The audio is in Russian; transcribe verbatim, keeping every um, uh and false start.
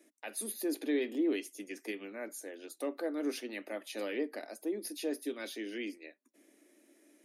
Отсутствие справедливости, дискриминация, жестокое нарушение прав человека остаются частью нашей жизни.